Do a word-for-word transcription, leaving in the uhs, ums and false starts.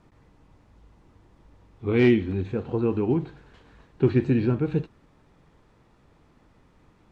Oui, je venais de faire trois heures de route, donc j'étais déjà un peu fatigué.